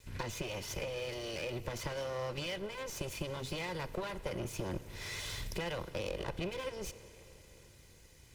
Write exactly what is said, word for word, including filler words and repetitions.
Así es, el, el pasado viernes hicimos ya la cuarta edición. Claro, eh, la primera edición